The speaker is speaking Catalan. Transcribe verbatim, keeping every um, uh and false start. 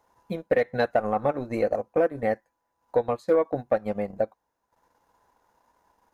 impregna tant la melodia del clarinet com el seu acompanyament de corda.